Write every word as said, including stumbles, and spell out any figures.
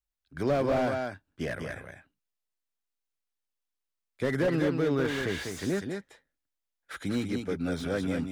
Глава первая. Когда мне было шесть лет, в книге под названием